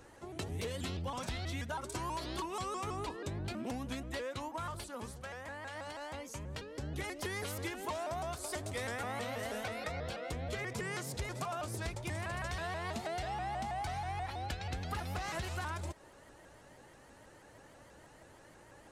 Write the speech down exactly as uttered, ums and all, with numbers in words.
Ele pode te dar tudo, o mundo inteiro aos seus pés. Quem diz que você quer? Quem diz que você quer? Prefere dar